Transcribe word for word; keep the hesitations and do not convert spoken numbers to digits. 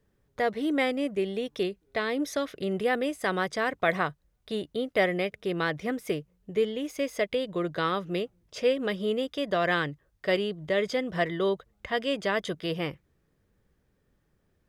तभी मैंने दिल्ली के टाइम्स ऑफ़ इंडिया में समाचार पढ़ा, कि ईंटरनेट के माध्यम से, दिल्ली से सटे गुड़गाँव में, छह महीने के दौरान, करीब दर्जन भर लोग ठगे जा चुके हैं.